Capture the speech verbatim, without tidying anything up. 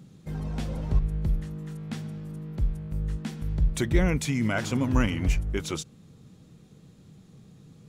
To guarantee maximum range, it's a